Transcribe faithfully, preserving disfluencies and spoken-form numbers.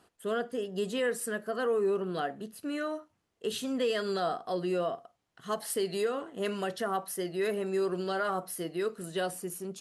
Sonra te- gece yarısına kadar o yorumlar bitmiyor. Eşini de yanına alıyor, hapsediyor. Hem maça hapsediyor hem yorumlara hapsediyor. Kızcağız sesini